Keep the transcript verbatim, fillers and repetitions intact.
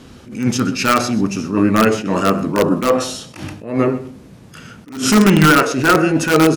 into the chassis, which is really nice. You don't have the rubber ducks on them. But assuming you actually have the antennas